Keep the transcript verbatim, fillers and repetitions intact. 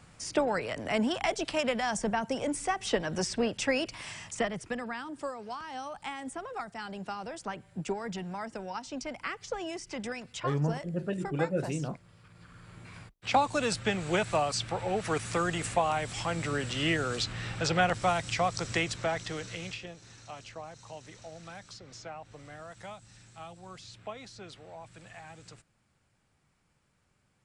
Historian, and he educated us about the inception of the sweet treat. Said it's been around for a while, and some of our founding fathers, like George and Martha Washington, actually used to drink chocolate for breakfast. Chocolate has been with us for over thirty-five hundred years. As a matter of fact, chocolate dates back to an ancient uh, tribe called the Olmecs in South America, uh, where spices were often added to